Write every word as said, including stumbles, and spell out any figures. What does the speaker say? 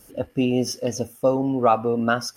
appears as a foam rubber mascot.